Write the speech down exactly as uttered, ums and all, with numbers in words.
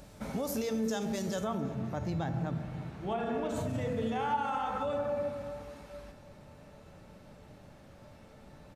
มุสลิมจำเป็นจะต้องปฏิบัติครับวัลมุสลิมลาบุด